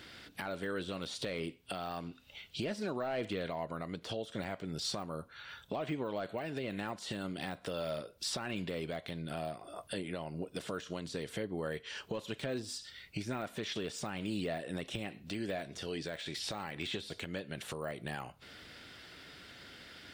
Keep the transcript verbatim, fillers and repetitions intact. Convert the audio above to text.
out of Arizona State. Um, he hasn't arrived yet at Auburn. I've been told it's going to happen in the summer. A lot of people are like, why didn't they announce him at the signing day back in, uh, you know, on the first Wednesday of February? Well, it's because he's not officially a signee yet, and they can't do that until he's actually signed. He's just a commitment for right now.